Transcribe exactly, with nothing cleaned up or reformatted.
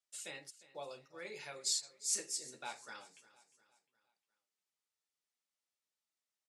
fence while a gray house sits in the background.